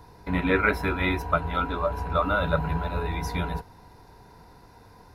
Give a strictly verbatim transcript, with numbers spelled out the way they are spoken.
En el R. C. D. Espanyol de Barcelona de la Primera División española.